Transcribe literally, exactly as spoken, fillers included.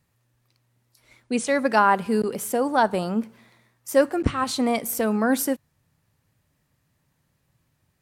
We serve a God who is so loving, so compassionate, so merciful,